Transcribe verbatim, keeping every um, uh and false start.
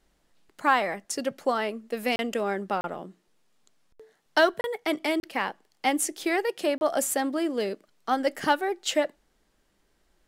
prior to deploying the Van Doren bottle. Open an end cap and secure the cable assembly loop on the covered trip